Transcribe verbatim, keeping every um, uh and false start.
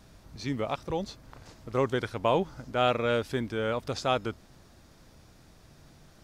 Dat zien we achter ons, het rood-witte gebouw. Daar, uh, vindt, uh, of daar staat de